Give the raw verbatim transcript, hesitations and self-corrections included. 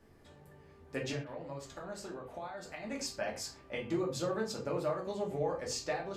The General most earnestly requires and expects a due observance of those articles of war established